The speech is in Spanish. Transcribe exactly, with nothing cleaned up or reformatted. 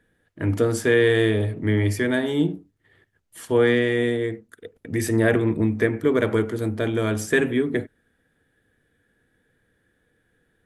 Entonces, mi misión ahí fue diseñar un, un templo para poder presentarlo al Serviu, que es